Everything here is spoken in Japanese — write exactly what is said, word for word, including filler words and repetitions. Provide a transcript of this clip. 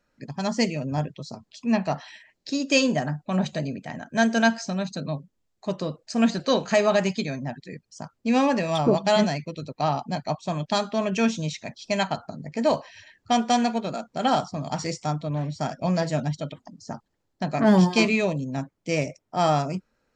話せるようになるとさ、なんか、聞いていいんだな、この人にみたいな。なんとなくその人のこと、その人と会話ができるようになるというかさ、今まではわからそうね。ないこととか、なんかその担当の上司にしか聞けなかったんだけど、簡単なことだったら、そのアシスタントのさ、同じような人とかにさ、なんか聞けるうんうん。ようになって、ああ、